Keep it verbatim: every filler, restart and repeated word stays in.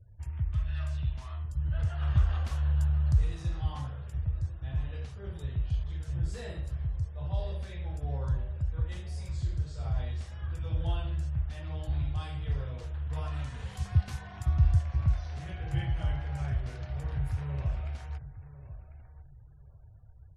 Nothing else you want. It is an honor and a privilege to present the Hall of Fame Award for M C Supersize to the one and only my hero, Ron English. We hit the big time tonight with Morgan Spurlock.